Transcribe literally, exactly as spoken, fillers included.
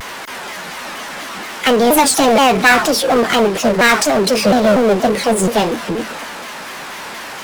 An dieser Stelle bat ich um eine private Unterredung mit dem Präsidenten.